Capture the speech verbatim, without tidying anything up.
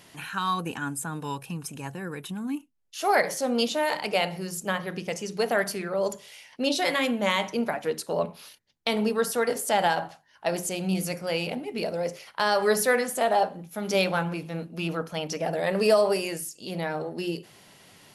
how the ensemble came together originally? Sure. So Misha, again, who's not here because he's with our two-year-old, Misha and I met in graduate school, and we were sort of set up, I would say musically and maybe otherwise, uh, we're sort of set up from day one. We've been, we were playing together, and we always, you know, we,